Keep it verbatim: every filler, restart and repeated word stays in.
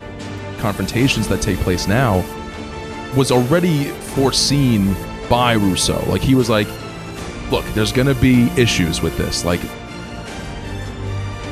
confrontations that take place now was already foreseen by Rousseau. Like, he was like, look, there's going to be issues with this. Like,